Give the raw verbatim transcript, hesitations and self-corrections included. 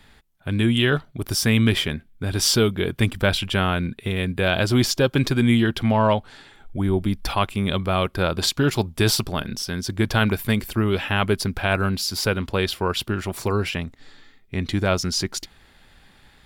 A new year with the same mission. That is so good. Thank you, Pastor John. And uh, as we step into the new year tomorrow, we will be talking about uh, the spiritual disciplines. And it's a good time to think through the habits and patterns to set in place for our spiritual flourishing in two thousand sixteen.